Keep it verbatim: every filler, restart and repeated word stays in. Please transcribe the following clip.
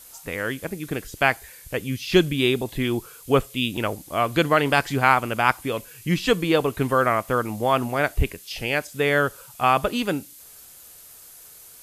there. I think you can expect that you should be able to, with the, you know, uh, good running backs you have in the backfield, you should be able to convert on a third and one. Why not take a chance there? Uh, but even